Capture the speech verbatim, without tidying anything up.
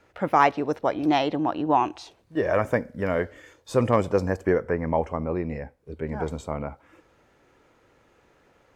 provide you with what you need and what you want. Yeah, and I think, you know, sometimes it doesn't have to be about being a multi-millionaire as being no. a business owner.